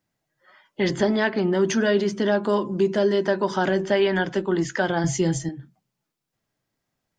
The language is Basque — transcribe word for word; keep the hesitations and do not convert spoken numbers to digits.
Ertzainak Indautxura iristerako bi taldeetako jarraitzaileen arteko liskarra hasia zen.